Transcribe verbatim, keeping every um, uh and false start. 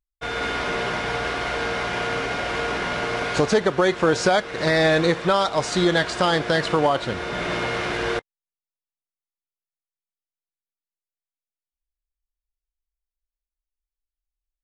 So I'll take a break for a sec, and if not, I'll see you next time. Thanks for watching.